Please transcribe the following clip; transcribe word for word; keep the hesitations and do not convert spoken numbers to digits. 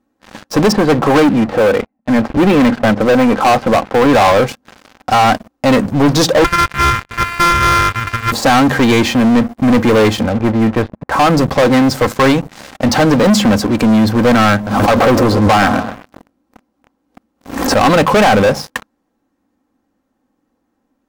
So this is a great utility, and it's really inexpensive. I think it costs about forty dollars, uh, and it will just open sound creation and ma- manipulation. It'll give you just tons of plugins for free and tons of instruments that we can use within our, our Pro Tools environment. So I'm going to quit out of this.